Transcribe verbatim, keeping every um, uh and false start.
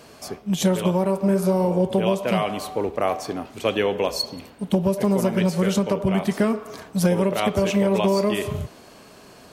Ще разговаряхме за от областта, билатерални спolupráci на řadě oblastí. От областта на задграничната политика, за европски прашања разговарав.